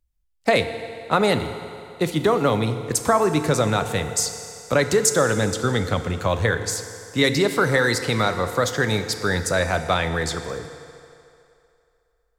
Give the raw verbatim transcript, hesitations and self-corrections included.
Hey, I'm Andy. If you don't know me, it's probably because I'm not famous. But I did start a men's grooming company called Harry's. The idea for Harry's came out of a frustrating experience I had buying razor blade.